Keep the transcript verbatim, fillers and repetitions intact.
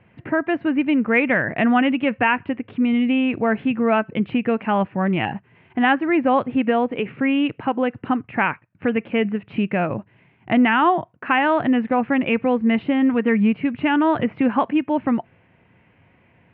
purpose was even greater and wanted to give back to the community where he grew up in Chico, California. And as a result, he built a free public pump track for the kids of Chico. And now Kyle and his girlfriend April's mission with their YouTube channel is to help people from